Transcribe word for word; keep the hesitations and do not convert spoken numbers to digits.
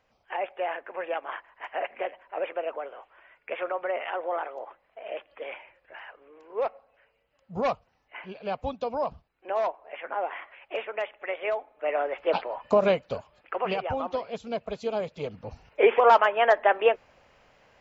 a este, ¿cómo se llama? A ver si me recuerdo, que es un hombre algo largo, este... Bro, le, le apunto, bro. No, eso nada, es una expresión, pero a destiempo. Ah, correcto. ¿Cómo le se apunto, llama? Es una expresión a destiempo. Hizo la mañana también.